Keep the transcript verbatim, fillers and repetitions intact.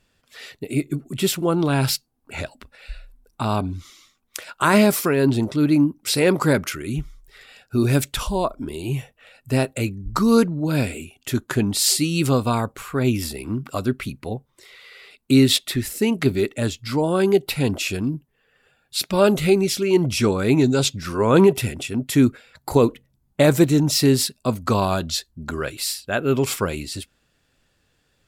Just one last help. Um, I have friends, including Sam Crabtree, who have taught me that a good way to conceive of our praising other people is to think of it as drawing attention, spontaneously enjoying and thus drawing attention to, quote, evidences of God's grace. That little phrase is